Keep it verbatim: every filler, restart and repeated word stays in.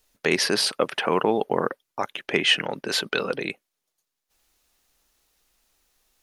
basis of total or occupational disability.